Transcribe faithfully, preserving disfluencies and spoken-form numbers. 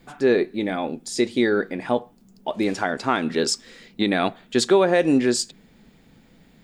to, you know, sit here and help the entire time. Just, you know, just go ahead and just